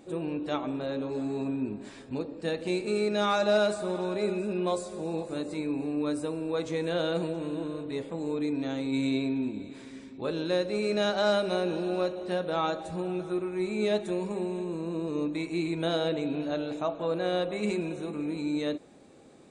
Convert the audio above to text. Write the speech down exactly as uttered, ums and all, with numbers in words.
كنتم تعملون متكئين على سرر مصفوفة وزوجناهم بحور عين والذين آمنوا واتبعتهم ذريتهم بإيمان ألحقنا بهم ذريتهم